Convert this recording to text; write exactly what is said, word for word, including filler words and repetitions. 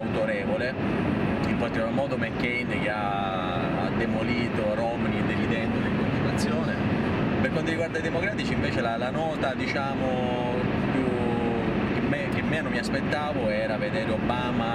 autorevole, in particolar modo McCain che ha, ha demolito Romney deridendolo in continuazione. Per quanto riguarda i democratici invece la, la nota diciamo più, che, me, che meno mi aspettavo era vedere Obama